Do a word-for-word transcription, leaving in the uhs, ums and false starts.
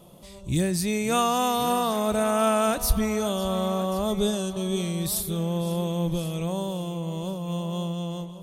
یه زیارت بیا بنویس تو برام.